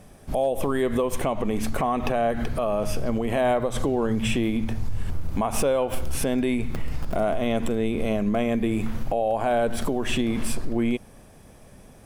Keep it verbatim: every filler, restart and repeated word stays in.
all three of those companies contact us, and we have a scoring sheet. Myself, Cindy, uh, Anthony, and Mandy all had score sheets. We